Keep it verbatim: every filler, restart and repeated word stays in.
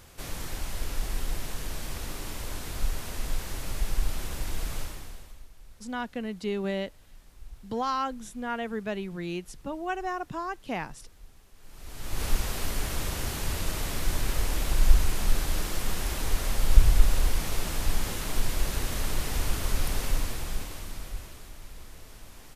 It's not going to do it. Blogs, not everybody reads. But what about a podcast?